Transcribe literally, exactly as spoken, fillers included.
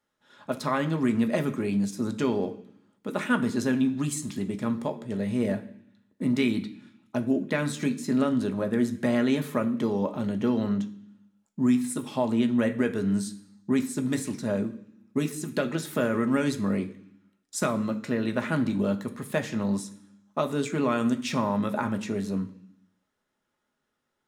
of tying a ring of evergreens to the door, but the habit has only recently become popular here. Indeed, I walk down streets in London where there is barely a front door unadorned. Wreaths of holly and red ribbons, wreaths of mistletoe, wreaths of Douglas fir and rosemary. Some are clearly the handiwork of professionals, others rely on the charm of amateurism.